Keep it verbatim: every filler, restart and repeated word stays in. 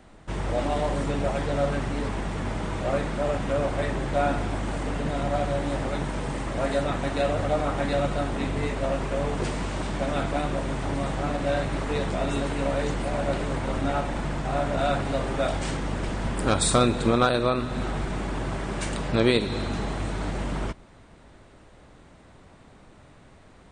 وما أرسل حجر الرجيم وإذ تركه حيث كان ثم أراد أن يخرج رمى حجرة رمى حجرة في فيه تركه كما كان ثم هذا يفريق على الذي رأيت هذا في النار هذا آخذ الرباع. أحسنت. من أيضا؟ نبيل.